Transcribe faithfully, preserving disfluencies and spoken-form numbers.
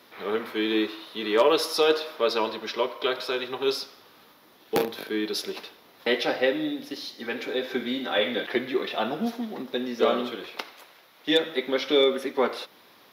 Erhöhen für jede, jede Jahreszeit, weil es ja Anti-Beschlag gleichzeitig noch ist und für jedes Licht. Welcher Helm sich eventuell für wen eignet? Können die euch anrufen und wenn die sagen, ja, natürlich. Hier, ich möchte, bis ich was